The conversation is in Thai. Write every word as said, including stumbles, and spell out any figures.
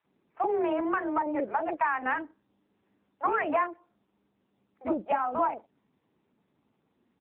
พรุ่งนี้มันวันหยุดราชการนะน้องไหนยังหยุดยาวด้วย